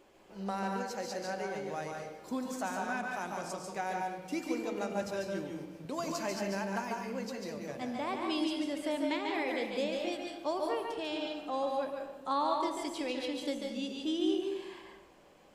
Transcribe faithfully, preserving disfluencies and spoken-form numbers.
มาด้วยชัยชนะได้อย่างไวคุณสามารถผ่านประสบการณ์ที่คุณกำลังเผชิญอยู่ด้วยชัยชนะได้ด้วยเช่นเดียวกัน And that means in the same manner that David overcame over all the situations that he